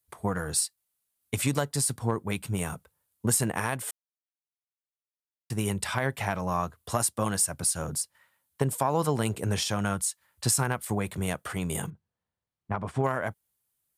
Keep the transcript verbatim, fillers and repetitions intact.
Porters. If you'd like to support Wake Me Up, listen ad-free to the entire catalog plus bonus episodes, then follow the link in the show notes to sign up for Wake Me Up Premium. Now, before our episode,